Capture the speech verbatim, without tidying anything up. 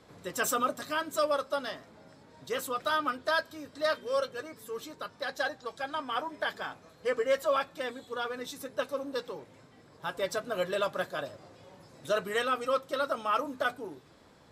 त्याच्या समर्थकांचं वर्तन आहे, जे स्वतः म्हणतात की इथल्या गोर गरीब शोषित अत्याचारित लोकांना मारून टाका, हे भिडेचं वाक्य आहे, मी पुराव्यानिशी सिद्ध करून देतो. हा त्याच्यातनं घडलेला प्रकार आहे. जर भिडेला विरोध केला तर मारून टाकू,